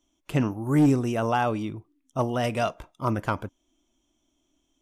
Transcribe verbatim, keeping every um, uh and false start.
can really allow you a leg up on the competition.